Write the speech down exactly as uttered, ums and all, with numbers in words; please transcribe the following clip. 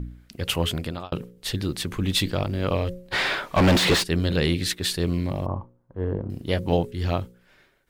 jeg tror sådan generelt tillid til politikerne, og om man skal stemme eller ikke skal stemme, og øh, ja, hvor vi har